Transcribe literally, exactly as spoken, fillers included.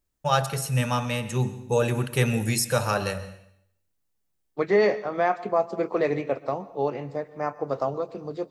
आज के सिनेमा में जो बॉलीवुड के मूवीज का हाल है। मुझे मैं आपकी बात से बिल्कुल एग्री करता हूँ और इनफैक्ट मैं आपको बताऊंगा कि मुझे